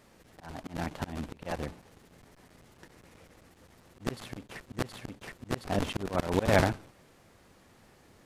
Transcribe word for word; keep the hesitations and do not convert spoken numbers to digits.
uh, in our time together. This, ret- this, ret- this, as you are aware,